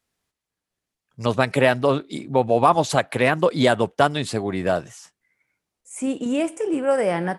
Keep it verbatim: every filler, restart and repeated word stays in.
nos van creando, o vamos a creando y adoptando inseguridades. Sí, y este libro de Anna